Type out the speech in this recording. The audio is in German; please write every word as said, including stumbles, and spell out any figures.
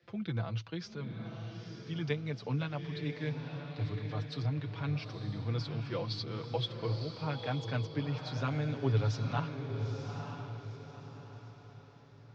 Punkt, den du ansprichst. Ähm, viele denken jetzt Online-Apotheke, da wird irgendwas zusammengepanscht oder die holen das irgendwie aus, äh, Osteuropa ganz, ganz billig zusammen oder das sind Nach